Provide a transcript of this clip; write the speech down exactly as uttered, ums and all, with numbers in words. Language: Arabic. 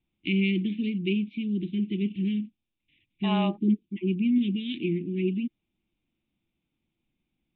آه، دخلت بيتي ودخلت بيتها، اه فكنا قريبين مع بعض، يعني قريبين